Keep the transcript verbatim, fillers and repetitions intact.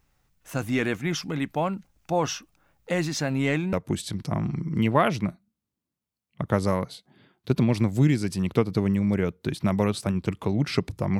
Θα διερευνήσουμε λοιπόν πώς έζησαν οι Έλληνες. Допустим, там неважно оказалось, то это можно вырезать, и никто от этого не умрет. То есть, наоборот, станет только лучше, потому